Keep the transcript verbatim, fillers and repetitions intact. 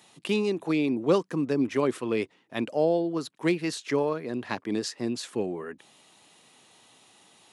King and queen welcomed them joyfully, and all was greatest joy and happiness henceforward.